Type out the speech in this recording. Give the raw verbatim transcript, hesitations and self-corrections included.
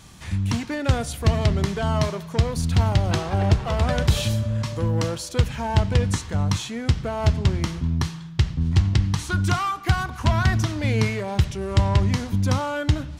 keeping us from and out of close touch. The worst of habits got you badly, so don't come crying to me after all you've done.